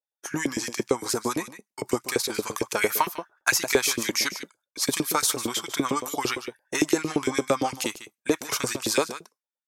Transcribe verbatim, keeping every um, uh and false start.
Plus, n'hésitez pas à vous abonner au podcast des avocats de Tarif un, ainsi qu'à la chaîne YouTube. C'est une façon de soutenir le projet et également de ne pas manquer les prochains épisodes.